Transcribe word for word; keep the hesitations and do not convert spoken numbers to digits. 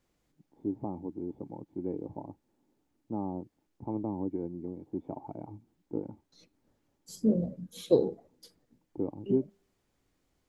吃饭或者是什么之类的话，那他们当然会觉得你永远是小孩啊，对啊，是没错，对啊，因为